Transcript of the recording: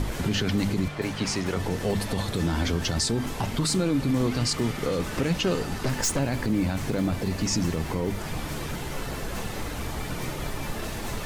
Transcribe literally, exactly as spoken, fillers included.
prišlo už niekedy tritisíc rokov od tohto nášho času. A tu smerujem tú moju otázku, prečo tak stará kniha, ktorá má tritisíc rokov,